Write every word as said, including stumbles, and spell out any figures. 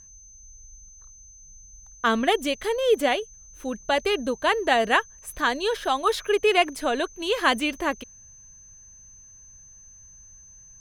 আমরা যেখানেই যাই, ফুটপাতের দোকানদাররা স্থানীয় সংস্কৃতির এক ঝলক নিয়ে হাজির থাকে।